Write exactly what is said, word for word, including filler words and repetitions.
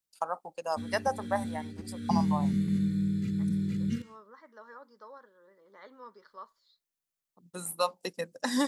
يتحركوا كده، بجد هتنبهر يعني تقولي سبحان الله يعني. أكيد، أكيد، هو الواحد لو هيقعد يدوّر العلم ما بيخلصش. بالضبط كده.